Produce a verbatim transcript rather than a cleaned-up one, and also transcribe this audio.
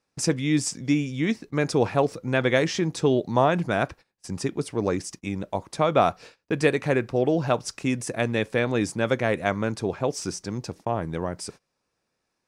have used the youth mental health navigation tool MindMap since it was released in October. The dedicated portal helps kids and their families navigate our mental health system to find the right support.